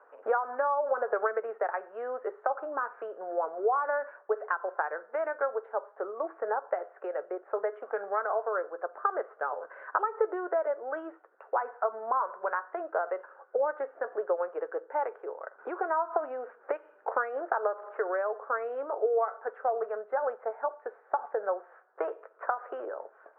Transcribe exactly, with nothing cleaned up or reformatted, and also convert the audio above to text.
Y'all know one of the remedies that I use is soaking my feet in warm water with apple cider vinegar, which helps to loosen up that skin a bit so that you can run over it with a pumice stone. I like to do that at least twice a month when I think of it, or just simply go and get a good pedicure. You can also use thick creams. I love Curel cream or petroleum jelly to help to soften those thick, tough heels.